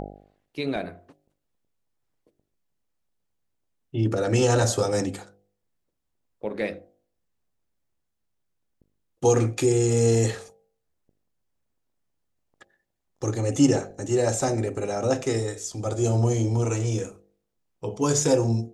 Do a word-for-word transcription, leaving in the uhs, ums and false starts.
¿Quién gana? Y para mí gana Sudamérica. ¿Por qué? Porque, porque me tira, me tira la sangre, pero la verdad es que es un partido muy, muy reñido. O puede ser un,